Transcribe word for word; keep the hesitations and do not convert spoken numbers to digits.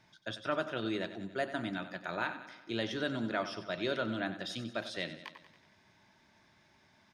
Es troba traduïda completament al català i l'ajuda en un grau superior al noranta-cinc per cent.